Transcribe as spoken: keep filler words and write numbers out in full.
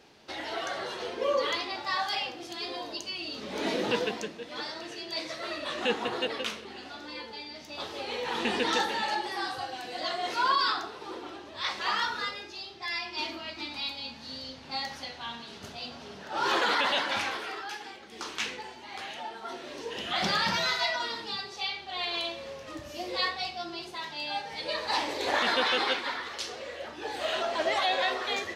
Dahil natawa eh, gusto nga yung ikaw eh. Baka mo si lunch ko eh. Mamaya tayo na siyete. Alam ko! How managing time, effort, and energy helps your family? Thank you. Ano, nakakatulong yan, syempre. Yung tatay ko may sakit. Ano yung